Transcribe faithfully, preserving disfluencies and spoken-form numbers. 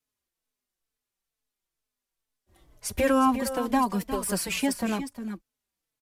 С первого августа в Даугавпилсе существенно